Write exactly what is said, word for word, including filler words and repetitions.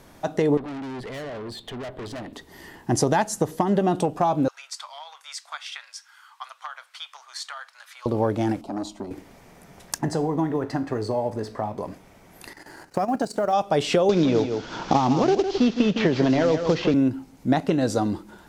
what they were going to use arrows to represent. And so that's the fundamental problem that leads to all of these questions on the part of people who start in the field of organic chemistry. And so we're going to attempt to resolve this problem. So I want to start off by showing you um, what are the key features of an arrow pushing mechanism